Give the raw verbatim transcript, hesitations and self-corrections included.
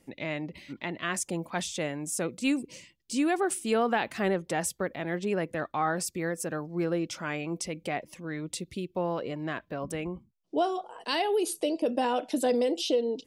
and and asking questions. So do you do you ever feel that kind of desperate energy, like there are spirits that are really trying to get through to people in that building? Well, I always think about, because I mentioned